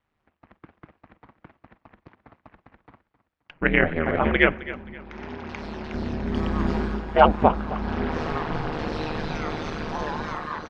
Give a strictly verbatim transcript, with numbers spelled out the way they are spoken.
Right here. here. I'm gonna get him. I'm gonna get him. Oh, fuck.